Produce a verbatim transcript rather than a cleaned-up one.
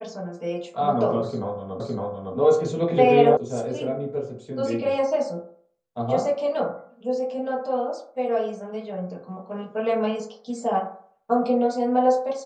personas, de hecho, Ah, no no, claro que todos. no, no, no, que no, no, no, no, es que eso es lo que yo te digo, Pero o sea, esa sí, era mi percepción tú de sí ellos. creías eso. Yo sé Ajá, que no, yo sé que no todos, pero ahí es donde yo entro como con el problema y es que quizá, aunque no sean malas personas,